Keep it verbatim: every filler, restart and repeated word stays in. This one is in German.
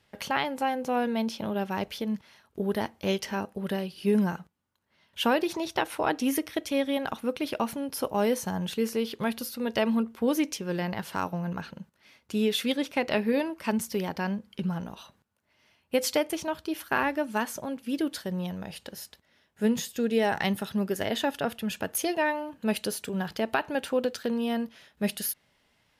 klein sein soll, Männchen oder Weibchen, oder älter oder jünger. Scheu dich nicht davor, diese Kriterien auch wirklich offen zu äußern. Schließlich möchtest du mit deinem Hund positive Lernerfahrungen machen. Die Schwierigkeit erhöhen kannst du ja dann immer noch. Jetzt stellt sich noch die Frage, was und wie du trainieren möchtest. Wünschst du dir einfach nur Gesellschaft auf dem Spaziergang? Möchtest du nach der B A T-Methode trainieren? Möchtest